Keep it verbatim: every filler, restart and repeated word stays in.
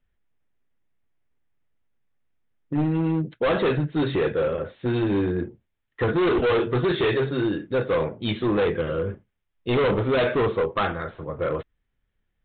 嗯，完全是自学的，是，可是我不是学就是那种艺术类的，因为我不是在做手办啊什么的。